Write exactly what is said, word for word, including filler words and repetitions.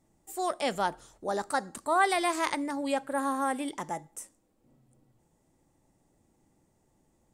forever ولقد قال لها أنه يكرهها للأبد.